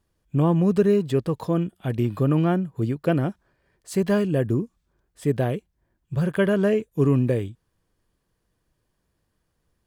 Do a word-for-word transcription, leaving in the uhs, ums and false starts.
ᱱᱚᱣᱟ ᱢᱩᱫᱽᱨᱮ ᱡᱚᱛᱚᱠᱷᱚᱱ ᱟᱹᱰᱤ ᱜᱚᱱᱚᱝᱟᱱ ᱦᱩᱭᱩᱜ ᱠᱟᱱᱟ ᱥᱮᱫᱟᱭ ᱞᱟᱹᱰᱩ, ᱥᱮᱫᱟᱭ ᱵᱷᱟᱨᱠᱟᱰᱟᱞᱟᱭ ᱩᱨᱩᱱᱰᱟᱭ᱾